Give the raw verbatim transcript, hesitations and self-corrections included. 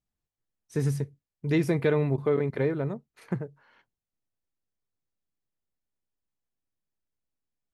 Sí, sí, sí. Dicen que era un juego increíble, ¿no?